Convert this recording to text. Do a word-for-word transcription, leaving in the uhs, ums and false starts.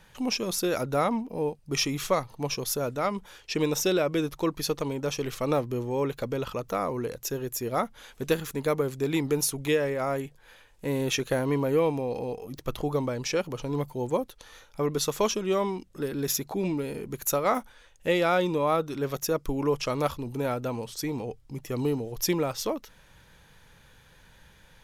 כמו שעושה אדם, או בשאיפה, כמו שעושה אדם, שמנסה לאבד את כל פיסות המידע שלפניו, בבואו לקבל החלטה או לייצר יצירה, ותכף ניגע בהבדלים בין סוגי ה-איי איי אה, שקיימים היום, או, או התפתחו גם בהמשך, בשנים הקרובות, אבל בסופו של יום, לסיכום בקצרה, איי איי נועד לבצע פעולות שאנחנו, בני האדם, עושים, או מתיימרים, או רוצים לעשות,